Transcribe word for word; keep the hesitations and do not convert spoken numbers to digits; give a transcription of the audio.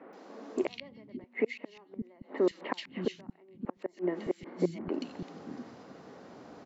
He added that the battery should not be left to charge without any person in the vicinity.